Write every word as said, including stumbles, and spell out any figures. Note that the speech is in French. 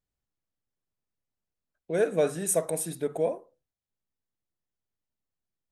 Ouais, vas-y, ça consiste de quoi?